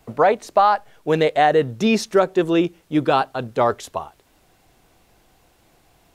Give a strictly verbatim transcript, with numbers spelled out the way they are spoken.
a bright spot. When they added destructively, you got a dark spot.